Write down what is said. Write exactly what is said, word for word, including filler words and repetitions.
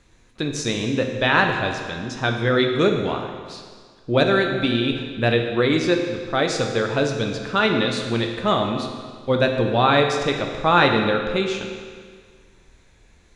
often seen that bad husbands have very good wives, whether it be that it raiseth the price of their husband's kindness when it comes, or that the wives take a pride in their patience.